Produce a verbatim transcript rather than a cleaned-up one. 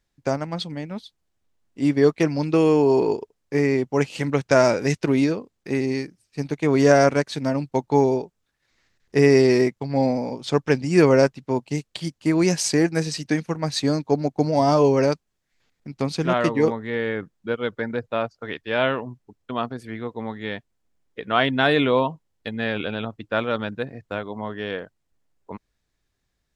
ventana más o menos y veo que el mundo, eh, por ejemplo, está destruido, eh, siento que voy a reaccionar un poco eh, como sorprendido, ¿verdad? Tipo, ¿qué, qué, qué voy a hacer? Necesito información, ¿cómo, cómo hago, ¿verdad? Entonces lo que Claro, yo, como que de repente estás, ok, te voy a dar un poquito más específico, como que eh, no hay nadie luego en el, en el hospital realmente, está como que